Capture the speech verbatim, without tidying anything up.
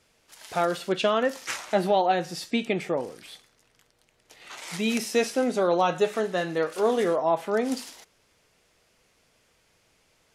power switch on it, as well as the speed controllers. These systems are a lot different than their earlier offerings,